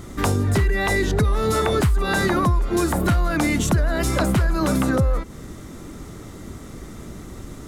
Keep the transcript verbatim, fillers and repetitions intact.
Теряешь голову свою, устала мечтать, оставила все.